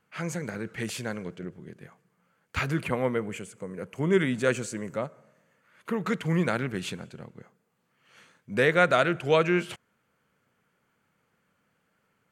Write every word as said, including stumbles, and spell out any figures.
항상 나를 배신하는 것들을 보게 돼요. 다들 경험해 보셨을 겁니다. 돈을 의지하셨습니까? 그리고 그 돈이 나를 배신하더라고요. 내가 나를 도와줄